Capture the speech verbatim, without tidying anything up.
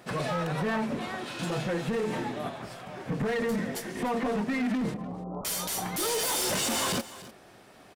My friend Zach, my friend Jake, for Brandon, song called The Thing You Do.